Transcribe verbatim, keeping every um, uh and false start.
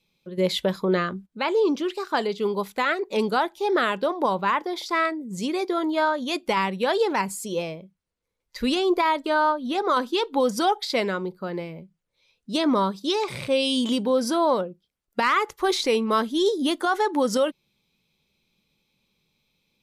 موردش بخونم. ولی اینجور که خاله جون گفتن انگار که مردم باور داشتن زیر دنیا یه دریای وسیعه. توی این دریا یه ماهی بزرگ شنا میکنه. یه ماهی خیلی بزرگ. بعد پشت این ماهی یه گاو بزرگ